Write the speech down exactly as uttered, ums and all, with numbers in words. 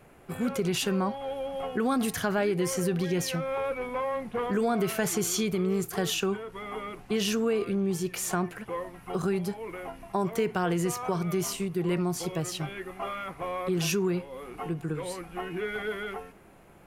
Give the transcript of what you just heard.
routes et les chemins, loin du travail et de ses obligations. Loin des facéties et des minstrels chauds, il jouait une musique simple, rude, hantée par les espoirs déçus de l'émancipation. Il jouait le blues.